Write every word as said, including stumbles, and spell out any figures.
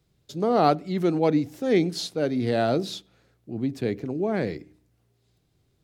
not, even what he thinks that he has will be taken away.